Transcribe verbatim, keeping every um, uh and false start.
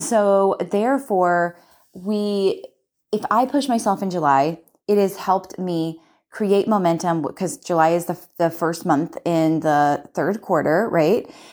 So therefore, we, if I push myself in July, it has helped me create momentum because July is the the first month in the third quarter, right?